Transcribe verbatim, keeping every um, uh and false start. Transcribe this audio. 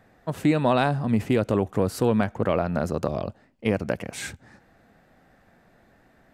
A film alá, ami fiatalokról szól, mekkora lenne ez a dal. Érdekes.